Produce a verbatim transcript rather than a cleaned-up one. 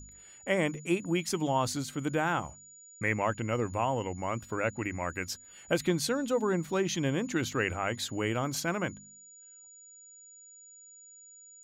and eight weeks of losses for the Dow. May marked another volatile month for equity markets as concerns over inflation and interest rate hikes weighed on sentiment.